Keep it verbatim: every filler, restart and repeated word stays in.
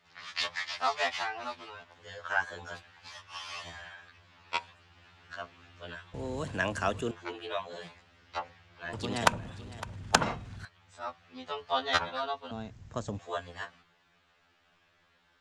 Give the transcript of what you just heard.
เอาแก้ขางกันแล้วคุณเดี๋ยวขาขึ้นก่อนครับก่อนนะโอ้ยหนังขาวจุนพี่น้องเลยน่ากินครับมีต้องตอนใหญ่แล้วแล้วคุณพอสมควรเลยครับ